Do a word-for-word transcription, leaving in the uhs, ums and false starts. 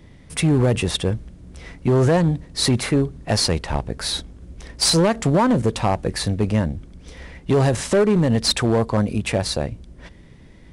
After you register, you'll then see two essay topics. Select one of the topics and begin. You'll have thirty minutes to work on each essay.